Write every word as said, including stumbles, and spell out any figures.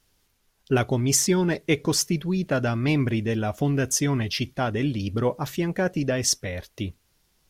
La commissione è costituita da membri della Fondazione Città del Libro affiancati da esperti.